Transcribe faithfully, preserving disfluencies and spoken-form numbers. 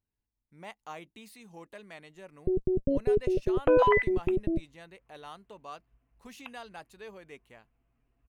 ਮੈਂ ਆਈ. ਟੀ. ਸੀ. Hotel manager ਨੂੰ ਉਨ੍ਹਾਂ ਦੇ ਸ਼ਾਨਦਾਰ ਤਿਮਾਹੀ ਨਤੀਜਿਆਂ ਦੇ ਐਲਾਨ ਤੋਂ ਬਾਅਦ ਖੁਸ਼ੀ ਨਾਲ ਨੱਚਦੇ ਹੋਏ ਦੇਖਿਆ।